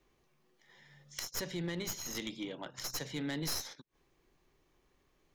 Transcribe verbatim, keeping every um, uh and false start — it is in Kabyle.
Tettaf iman-is tezlegi, tettaf iman-is